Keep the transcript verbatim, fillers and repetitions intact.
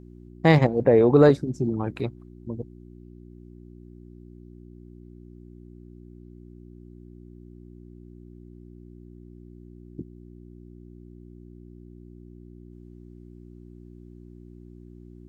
হ্যাঁ হ্যাঁ, ওটাই, ওগুলাই শুনছিলাম আর কি।